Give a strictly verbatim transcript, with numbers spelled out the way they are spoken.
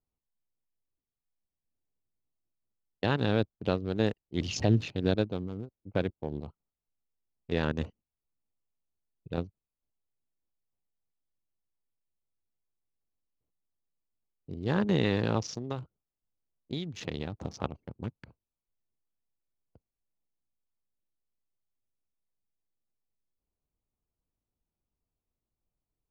Yani evet, biraz böyle ilkel şeylere dönmemiz garip oldu. Yani biraz, yani aslında iyi bir şey ya tasarruf yapmak.